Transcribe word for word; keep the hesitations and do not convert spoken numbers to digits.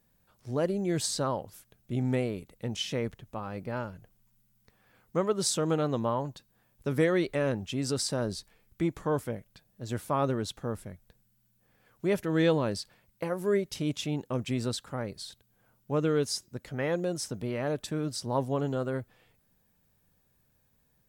letting yourself be made and shaped by God. Remember the Sermon on the Mount? At the very end, Jesus says, "Be perfect as your Father is perfect." We have to realize every teaching of Jesus Christ, whether it's the commandments, the Beatitudes, love one another,